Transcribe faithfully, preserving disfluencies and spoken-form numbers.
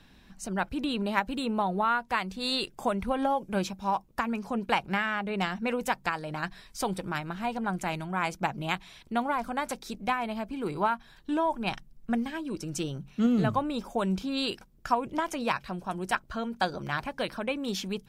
สำหรับพี่ดีมนะคะพี่ดีมมองว่าการที่คนทั่วโลกโดยเฉพาะการเป็นคนแปลกหน้าด้วยนะไม่รู้จักกันเลยนะส่งจดหมายมาให้กำลังใจน้องไรซ์แบบนี้น้องไรซ์เขาน่าจะคิดได้นะคะพี่หลุยว่าโลกเนี่ยมันน่าอยู่จริงๆแล้วก็มีคนที่เขาน่าจะอยากทำความรู้จักเพิ่มเติมนะถ้าเกิดเขาได้มีชีวิต